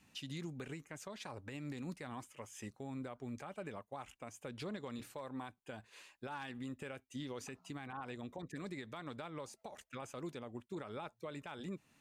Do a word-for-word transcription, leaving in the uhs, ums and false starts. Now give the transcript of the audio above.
Di Rubrica Social, benvenuti alla nostra seconda puntata della quarta stagione con il format live interattivo settimanale con contenuti che vanno dallo sport, la salute, la cultura, l'attualità,